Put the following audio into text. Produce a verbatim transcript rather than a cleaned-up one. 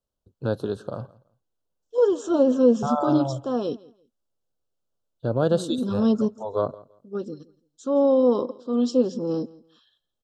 のやつですか？そうです、そうです、そうです。そこに行きああたい。ー、やばいらうん、しいですね、名前で観光が。覚えてない。そう、そうらしいですね。